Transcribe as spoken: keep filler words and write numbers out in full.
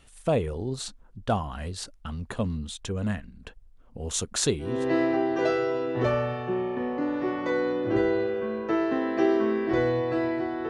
fails, dies, and comes to an end, or succeeds,